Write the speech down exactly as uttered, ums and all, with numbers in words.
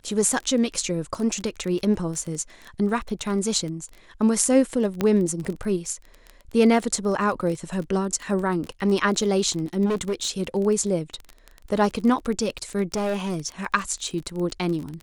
She was such a mixture of contradictory impulses and rapid transitions, and was so full of whims and caprice, the inevitable outgrowth of her blood, her rank, and the adulation amid which she had always lived, that I could not predict for a day ahead her attitude toward anyone.